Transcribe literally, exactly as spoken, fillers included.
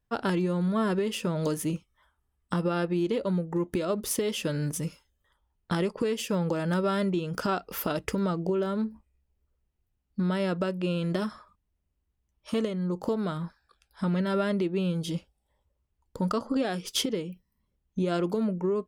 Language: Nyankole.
ari omwe aha beeshongozi ababaire omu gurupu ya Obsessions arikweshongora n'abandi nka Fatuma Gulam, Maya Bagenda, Helen Lukoma hamwe n'abandi baingi. Kwonka ku yahikire yaruga omu gurupu